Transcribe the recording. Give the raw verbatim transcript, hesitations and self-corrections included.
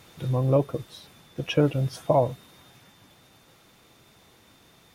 And among locals, the children's fall.